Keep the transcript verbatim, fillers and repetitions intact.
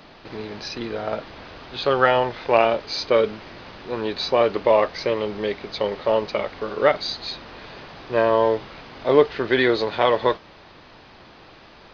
You can even see that. Just a round flat stud, and you'd slide the box in and make its own contact where it rests. Now, I looked for videos on how to hook